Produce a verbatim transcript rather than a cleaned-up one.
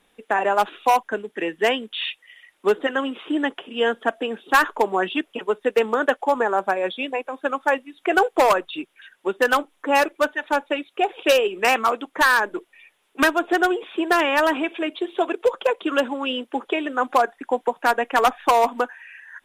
ela foca no presente, você não ensina a criança a pensar como agir, porque você demanda como ela vai agir, né? Então você não faz isso porque não pode. Você não quer que você faça isso porque é feio, né? Mal educado. Mas você não ensina ela a refletir sobre por que aquilo é ruim, por que ele não pode se comportar daquela forma.